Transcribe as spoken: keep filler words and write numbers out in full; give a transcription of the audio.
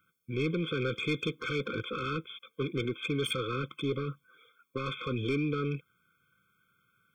Neben seiner Tätigkeit als Arzt und medizinischer Ratgeber war von Lindern